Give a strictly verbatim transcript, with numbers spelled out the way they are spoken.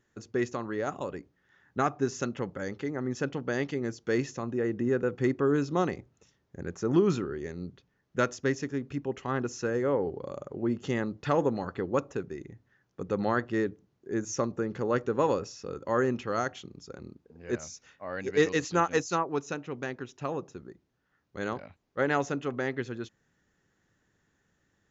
that's based on reality, not this central banking. I mean, central banking is based on the idea that paper is money, and it's illusory, and that's basically people trying to say, oh, uh, we can tell the market what to be, but the market is something collective of us, uh, our interactions, and yeah, it's our individual it, it's decisions. not it's not what central bankers tell it to be, you know. Yeah. Right now, central bankers are just